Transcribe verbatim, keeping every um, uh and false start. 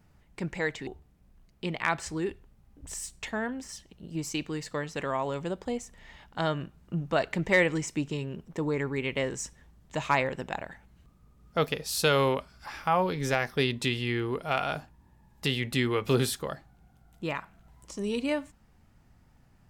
compared to in absolute terms, you see blue scores that are all over the place. Um, but comparatively speaking, the way to read it is the higher the better. Okay, so how exactly do you uh, do you do a blue score? Yeah. So the idea of